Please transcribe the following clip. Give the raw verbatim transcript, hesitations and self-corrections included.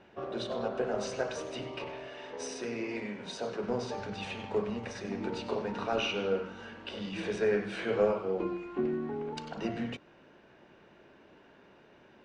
De ce qu'on appelle un slapstick, c'est simplement ces petits films comiques, ces petits courts-métrages qui faisaient fureur au début du